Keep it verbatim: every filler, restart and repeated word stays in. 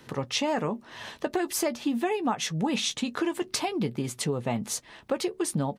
Brocero, the Pope said he very much wished he could have attended these two events, but it was not